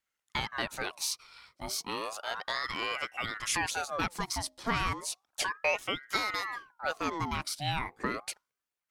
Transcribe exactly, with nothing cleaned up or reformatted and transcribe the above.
Hey Netflix, this is an idea that Great discusses Netflix's plans to offer gaming within the next year, Groot.